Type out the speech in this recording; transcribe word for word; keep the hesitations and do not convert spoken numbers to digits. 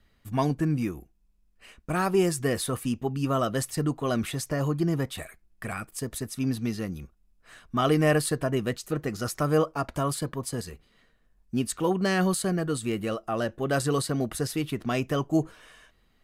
v Mountain View. Právě zde Sophie pobývala ve středu kolem šesté hodiny večer, krátce před svým zmizením. Maliner se tady ve čtvrtek zastavil a ptal se po dceři. Nic kloudného se nedozvěděl, ale podařilo se mu přesvědčit majitelku,